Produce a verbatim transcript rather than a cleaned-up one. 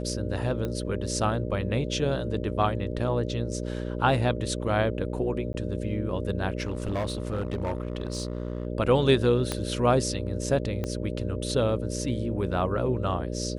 in the heavens were designed by nature and the divine intelligence I have described according to the view of the natural philosopher Democritus, but only those whose rising and settings we can observe and see with our own eyes.